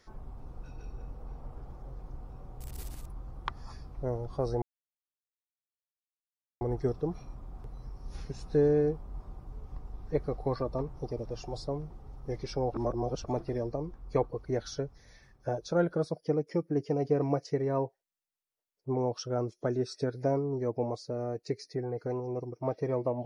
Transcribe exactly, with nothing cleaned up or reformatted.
Kazayım. Bunu gördüm. Üstte эко кожадан, егер адашмасам, yoki shunga materialdan yopiq, yaxshi. Chiroyli krossovkalar ko'p, lekin agar material bunga o'xshagan polyesterdan yo bo'lmasa tekstilniy materialdan